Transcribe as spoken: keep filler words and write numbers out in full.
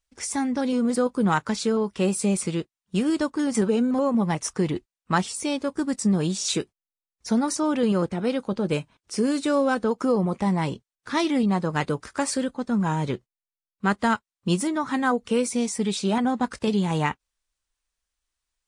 クサンドリウム属の赤潮を形成する有毒渦弁毛藻が作る麻痺性毒物の一種。その藻類を食べることで通常は毒を持たない貝類などが毒化することがある。また、水の花を形成するシアノバクテリアや